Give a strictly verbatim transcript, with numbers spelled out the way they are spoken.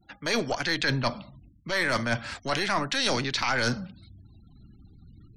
没我这真整。为什么呀？我这上面真有一茶人。